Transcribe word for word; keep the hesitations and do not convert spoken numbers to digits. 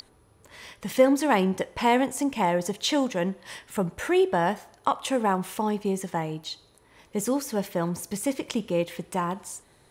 The films are aimed at parents and carers of children from pre-birth up to around five years of age. There's also a film specifically geared for dads